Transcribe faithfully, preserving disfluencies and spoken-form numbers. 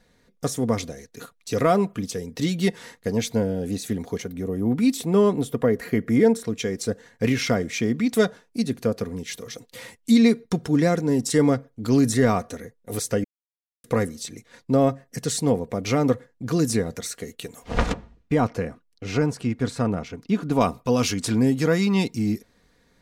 освобождает их. Тиран, плетя интриги, конечно, весь фильм хочет героя убить, но наступает хэппи-энд, случается решающая битва, и диктатор уничтожен. Или популярная тема «Гладиаторы» восстают правителей. Но это снова поджанр гладиаторское кино. Пятое. Женские персонажи. Их два. Положительная героиня и